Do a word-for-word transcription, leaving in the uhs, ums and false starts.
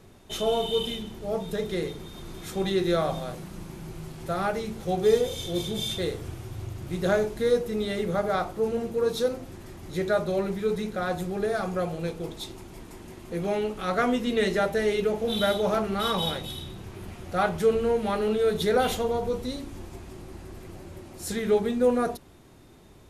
সভাপতির পদ থেকে সরিয়ে দেওয়া হয়। তারই ক্ষোভে ও দুঃখে বিধায়ককে তিনি এইভাবে আক্রমণ করেছেন, যেটা দলবিরোধী কাজ বলে আমরা মনে করছি। এবং আগামী দিনে যাতে এই রকম ব্যবহার না হয় তার জন্য মাননীয় জেলা সভাপতি শ্রী রবীন্দ্রনাথ